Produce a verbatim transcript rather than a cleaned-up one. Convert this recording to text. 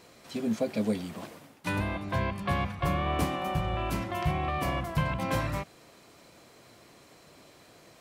Tire une fois que la voie est libre.